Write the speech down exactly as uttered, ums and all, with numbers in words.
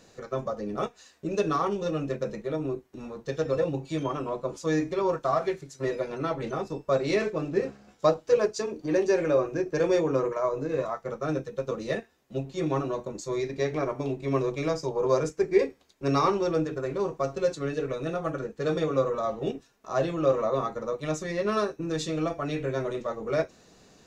தான் பாத்தீங்கன்னா இந்த நான் முதல்வன் திட்டத்துக்கு திட்டத்தோட முக்கியமான நோக்கம். ஸோ இதுக்குள்ள ஒரு டார்கெட் ஃபிக்ஸ் பண்ணியிருக்காங்க. என்ன அப்படின்னா, ஸோ பர் இயருக்கு வந்து பத்து லட்சம் இளைஞர்களை வந்து திறமை உள்ளவர்களா வந்து ஆக்குறது தான் இந்த திட்டத்துடைய முக்கியமான நோக்கம். ஸோ இது கேட்கலாம், ரொம்ப முக்கியமானது. ஓகேங்களா? ஸோ ஒரு வருஷத்துக்கு இந்த நான் முதல்வன் திட்டத்துல ஒரு பத்து லட்சம் இளைஞர்களை வந்து என்ன பண்றது, திறமை உள்ளவர்களாகவும் அறிவுள்ளவர்களாகவும் ஆக்குறது. ஓகேங்களா? ஸோ என்னென்ன இந்த விஷயங்கள்லாம் பண்ணிட்டு இருக்காங்க அப்படின்னு பார்க்கக்குள்ள